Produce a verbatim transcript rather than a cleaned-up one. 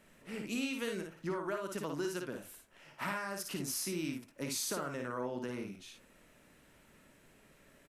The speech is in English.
Even your relative Elizabeth has conceived a son in her old age.